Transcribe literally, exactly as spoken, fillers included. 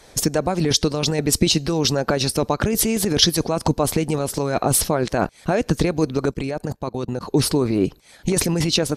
Добавили, что должны обеспечить должное качество покрытия и завершить укладку последнего слоя асфальта, а это требует благоприятных погодных условий. Если мы сейчас